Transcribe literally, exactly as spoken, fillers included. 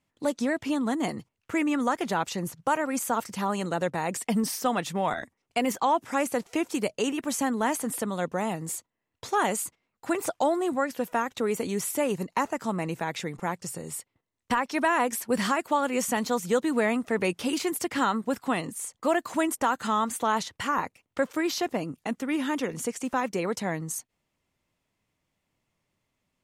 Like European linen, premium luggage options, buttery soft Italian leather bags, and so much more. And is all priced at fifty to eighty percent less than similar brands. Plus, Quince only works with factories that use safe and ethical manufacturing practices. Pack your bags with high-quality essentials you'll be wearing for vacations to come with Quince. Go to quince.com slash pack for free shipping and three hundred sixty-five day returns.